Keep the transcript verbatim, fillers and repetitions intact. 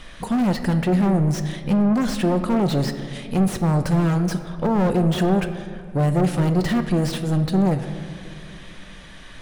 Quiet country homes, in industrial colleges, in small towns, or, in short, where they find it happiest for them to live.